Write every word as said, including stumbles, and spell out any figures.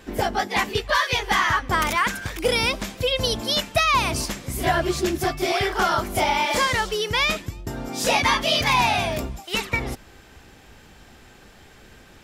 Co potrafi, powiem wam! Aparat, gry, filmiki też! Zrobisz nim co tylko chcesz! Co robimy? Się bawimy!